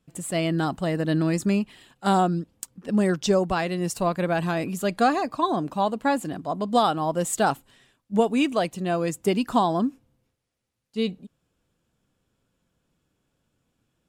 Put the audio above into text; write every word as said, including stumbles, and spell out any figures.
to say and not play that annoys me. Um, where Joe Biden is talking about how he's like, go ahead, call him, call the president, blah, blah, blah, and all this stuff. What we'd like to know is, did he call him? Did